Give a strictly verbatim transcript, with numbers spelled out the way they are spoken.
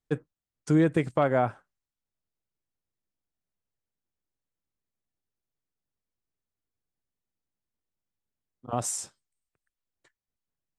Tu ia ter que pagar. Nossa.